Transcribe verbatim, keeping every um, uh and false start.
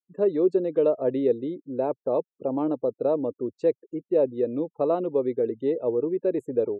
ವಿವಿಧ ಯೋಜನೆಗಳ ಅಡಿಯಲ್ಲಿ ಲ್ಯಾಪ್ಟಾಪ್, ಪ್ರಮಾಣಪತ್ರ ಮತ್ತು ಚೆಕ್ ಇತ್ಯಾದಿಯನ್ನು ಫಲಾನುಭವಿಗಳಿಗೆ ಅವರು ವಿತರಿಸಿದರು.